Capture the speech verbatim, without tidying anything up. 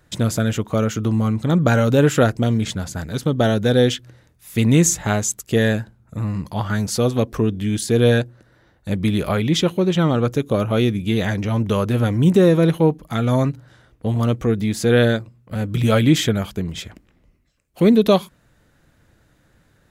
میشناسنش و کاراشو دنبال میکنن، برادرش رو حتما میشناسن. اسم برادرش فینیس هست که آهنگساز و پرودیوسر بیلی آیلیش. خودش هم البته کارهای دیگه انجام داده و میده، ولی خب الان به عنوان پرودیوسر بیلی آیلیش شناخته میشه. خب این دوتا